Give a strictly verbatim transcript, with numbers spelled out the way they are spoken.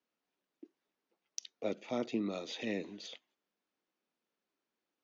But Fatima's hands...